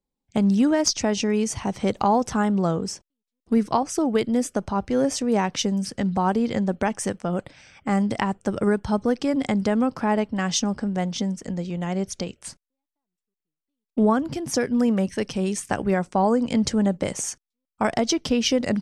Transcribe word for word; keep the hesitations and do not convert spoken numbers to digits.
and U S Treasuries have hit all-time lows. We've also witnessed the populist reactions embodied in the Brexit vote and at the Republican and Democratic national conventions in the United States. One can certainly make the case that we are falling into an abyss. Our education and